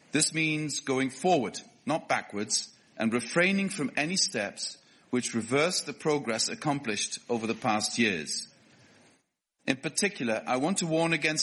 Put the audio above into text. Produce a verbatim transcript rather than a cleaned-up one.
This means going forward, not backwards, and refraining from any steps which reverse the progress accomplished over the past years. In particular, I want to warn against